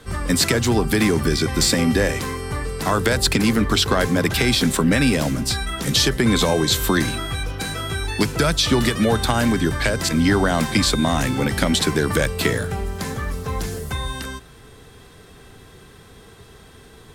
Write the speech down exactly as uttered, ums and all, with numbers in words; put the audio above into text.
and schedule a video visit the same day. Our vets can even prescribe medication for many ailments, and shipping is always free. With Dutch, you'll get more time with your pets and year-round peace of mind when it comes to their vet care.